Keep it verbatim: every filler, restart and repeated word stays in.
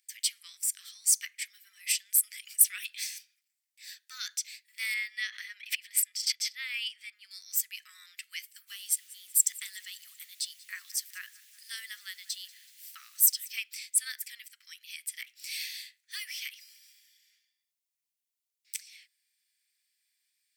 which involves a whole spectrum of emotions and things, right? But then, um, if you've listened to today, then you will also be armed with the ways and means to elevate your energy out of that low-level energy fast, okay? So that's kind of the point here today. Okay.